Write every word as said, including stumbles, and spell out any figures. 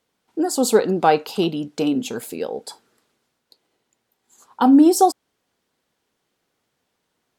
And this was written by Katie Dangerfield. A measles